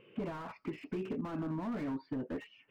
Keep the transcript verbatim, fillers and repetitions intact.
get asked to speak at my memorial service.